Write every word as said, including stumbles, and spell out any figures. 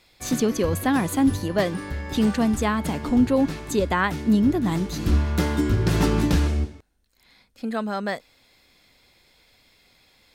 七九九三二三提问，听专家在空中解答您的难题。听众朋友们。